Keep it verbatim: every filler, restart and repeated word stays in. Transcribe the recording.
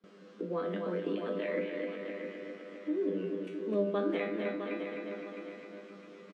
one or the other. Hmm, a little fun there.